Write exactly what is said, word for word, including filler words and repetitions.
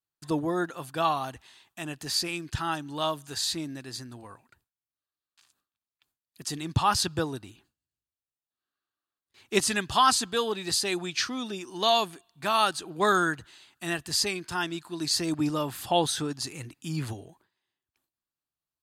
the word of God and at the same time love the sin that is in the world. It's an impossibility. It's an impossibility to say we truly love God's word and at the same time equally say we love falsehoods and evil.